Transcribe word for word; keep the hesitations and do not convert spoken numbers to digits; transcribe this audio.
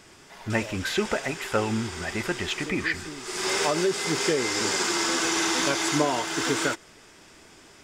Making Super eight film ready for distribution. On this machine, that's marked because that's